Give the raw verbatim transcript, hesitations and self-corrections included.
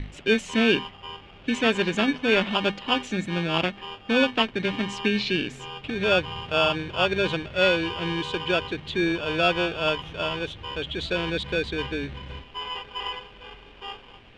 is safe. He says it is unclear how the toxins in the water will affect the different species. To have um, organism A and you subject it to a level of, uh, let's, let's just say in this case it would be